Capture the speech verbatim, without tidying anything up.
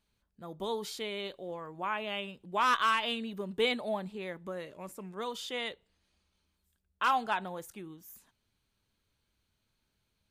no bullshit or why I ain't, why I ain't even been on here. But on some real shit, I don't got no excuse.